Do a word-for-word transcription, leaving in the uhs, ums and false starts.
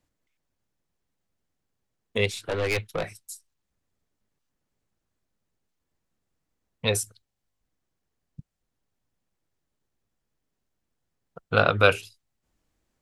ماشي، انا جبت واحد. اسأل. لا، بري.